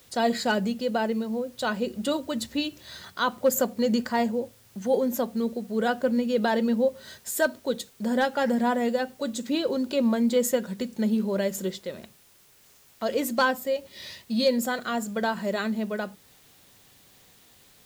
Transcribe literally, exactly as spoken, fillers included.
चाहे शादी के बारे में हो, चाहे जो कुछ भी आपको सपने दिखाए हो वो उन सपनों को पूरा करने के बारे में हो, सब कुछ धरा का धरा रहेगा। कुछ भी उनके मन जैसे घटित नहीं हो रहा है इस रिश्ते में। और इस बात से ये इंसान आज बड़ा हैरान है, बड़ा